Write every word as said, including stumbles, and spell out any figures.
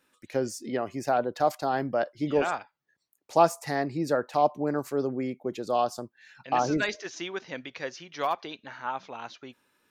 because, you know, he's had a tough time, but he goes yeah. plus ten. He's our top winner for the week, which is awesome. And this uh, is nice to see with him because he dropped eight and a half last week